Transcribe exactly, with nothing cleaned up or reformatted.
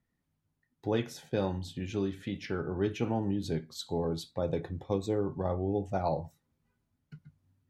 Blake's films usually feature original music scores by the composer Raoul Valve.